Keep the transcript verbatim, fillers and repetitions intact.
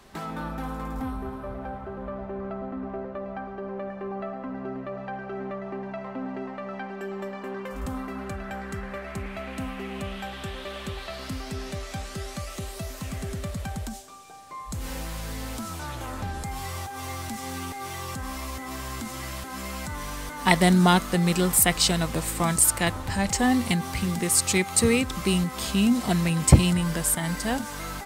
I then marked the middle section of the front skirt pattern and pinned the strip to it, being keen on maintaining the center.